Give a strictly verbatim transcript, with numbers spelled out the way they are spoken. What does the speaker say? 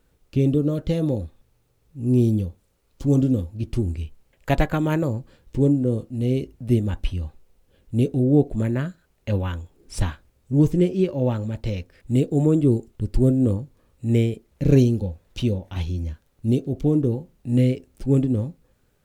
kendo notemo ng'inyo thuondno gi tunge. Kata kamano, thuondno ne dhi mapiyo. Ne owuok mana e wang' sa. Ruoth ne iye owang' matek. Ne omonjo to thuondno ne ringo piyo ahinya. Ne opondo ne thuondno